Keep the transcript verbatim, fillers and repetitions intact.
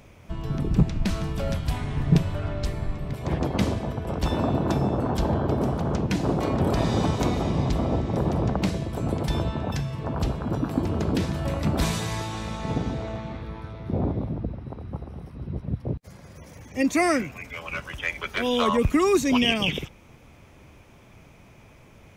And turn. Oh, you're cruising now.